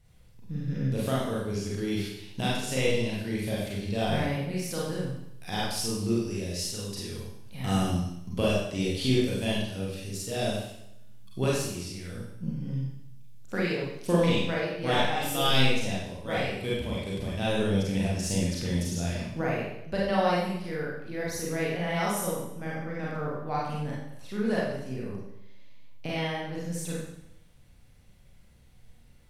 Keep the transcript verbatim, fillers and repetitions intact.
Mm-hmm. The front work was the grief. Not to say I didn't have grief after he died. Right, we still do. Absolutely, I still do. Yeah. Um, but the acute event of his death was easier. Mm-hmm. For you. For me. Right. Yeah, right. In my example. Right. right. Good point, good point. Not everyone's going to have the same experience as I am. Right. But no, I think you're you're absolutely right. And I also remember walking that, through that with you and with Mister